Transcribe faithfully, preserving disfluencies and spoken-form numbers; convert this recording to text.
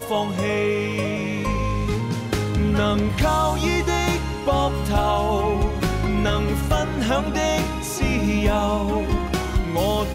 放棄，能靠依的膊頭，能分享的自由。我